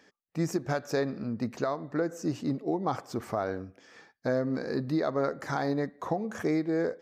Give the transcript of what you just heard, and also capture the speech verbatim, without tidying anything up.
Diese Patienten, die glauben plötzlich in Ohnmacht zu fallen, ähm, die aber keine konkrete